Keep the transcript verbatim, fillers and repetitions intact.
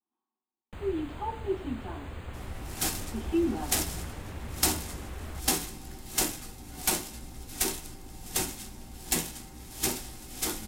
You told me to, Dad. The humour.